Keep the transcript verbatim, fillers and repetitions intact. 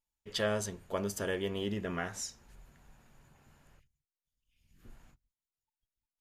fechas, en cuándo estaría bien ir y demás.